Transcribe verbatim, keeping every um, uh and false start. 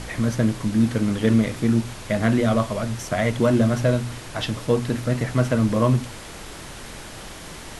مثلا الكمبيوتر من غير ما يقفله؟ يعني هل ليه علاقه بعدد الساعات، ولا مثلا عشان خاطر فاتح مثلا برامج